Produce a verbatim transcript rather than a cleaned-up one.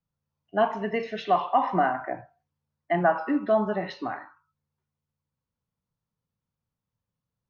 Laten we dit verslag afmaken en laat u dan de rest maar.